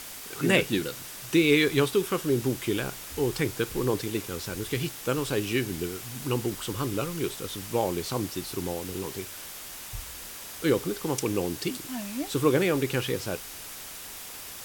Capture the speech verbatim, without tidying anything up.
Nej, julen. Det är, jag stod framför min bokhylla och tänkte på någonting liknande så här. Nu ska jag hitta någon så här jul, någon bok som handlar om just alltså vanlig samtidsroman eller någonting. Och jag kunde inte komma på någonting. Nej. Så frågan är om det kanske är så här,